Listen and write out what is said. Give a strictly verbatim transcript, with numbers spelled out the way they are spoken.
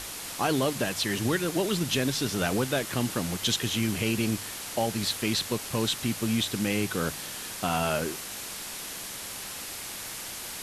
I loved that series. Where did, what was the genesis of that? Where did that come from? Just because you hating all these Facebook posts people used to make, or uh,